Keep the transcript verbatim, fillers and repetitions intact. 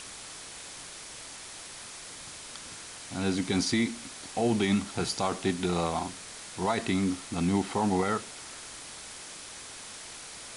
And as you can see, Odin has started uh, writing the new firmware